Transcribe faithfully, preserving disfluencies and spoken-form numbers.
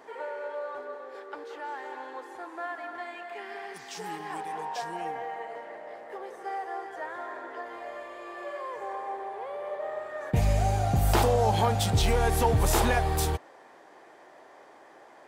I'm trying, will somebody make us a dream within a dream. Can we settle down, please? Four hundred years overslept.